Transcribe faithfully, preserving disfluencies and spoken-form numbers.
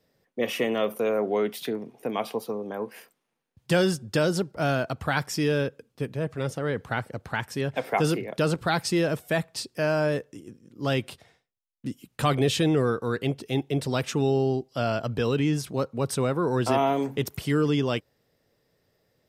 mission of the words to the muscles of the mouth. Does does uh, apraxia? Did, did I pronounce that right? Apra- apraxia. Apraxia. Does it, does apraxia affect uh, like cognition or or in, in, intellectual uh, abilities what, whatsoever, or is it um, it's purely like